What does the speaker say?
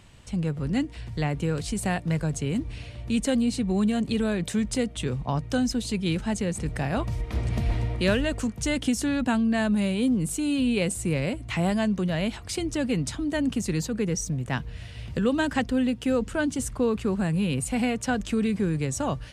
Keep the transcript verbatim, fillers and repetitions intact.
챙겨보는 라디오 시사 매거진. 이천이십오년 일월 둘째 주 어떤 소식이 화제였을까요? 연례 국제기술박람회인 씨이이에스에 다양한 분야의 혁신적인 첨단 기술이 소개됐습니다. 로마 가톨릭교 프란치스코 교황이 새해 첫 교리 교육에서